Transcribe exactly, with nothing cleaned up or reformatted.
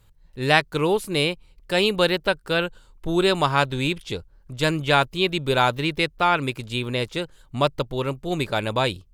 Lacrosse ने केईं ब'रें तक्कर पूरे महाद्वीप च जनजातियें दी बिरादरी ते धार्मिक जीवनै च म्हत्तवपूर्ण भूमिका नभाई।